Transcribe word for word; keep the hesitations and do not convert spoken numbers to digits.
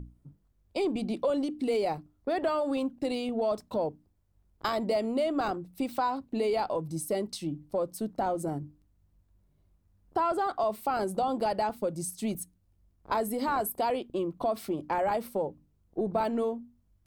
im be di only player wey don win three world cup and dem name am fifa player of di century for two thousand. thousands of fans don gada for di streets as di hearse carry im coffin arrive for urbano